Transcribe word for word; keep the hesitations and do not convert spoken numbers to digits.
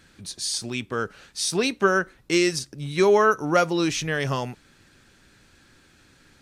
Sleeper. Sleeper is your revolutionary home.